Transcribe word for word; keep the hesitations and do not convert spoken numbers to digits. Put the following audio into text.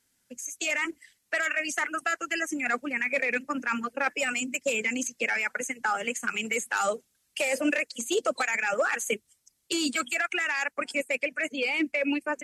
existieran, pero al revisar los datos de la señora Juliana Guerrero encontramos rápidamente que ella ni siquiera había presentado el examen de estado, que es un requisito para graduarse. Y yo quiero aclarar, porque sé que el presidente muy